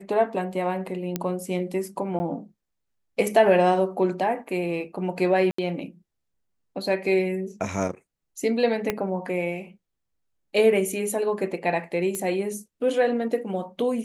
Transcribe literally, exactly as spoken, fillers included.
lectura planteaban que el inconsciente es como esta verdad oculta que como que va y viene. O sea que es Ajá, simplemente como que eres y es algo que te caracteriza y es pues realmente como tú y